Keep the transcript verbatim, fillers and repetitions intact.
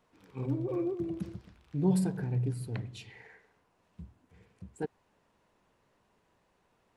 Nossa, cara, que sorte.